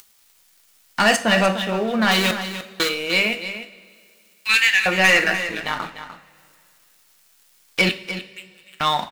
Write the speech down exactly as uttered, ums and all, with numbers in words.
Adesso ne faccio una io e... Qual è la capitale della Cina? El, el, no.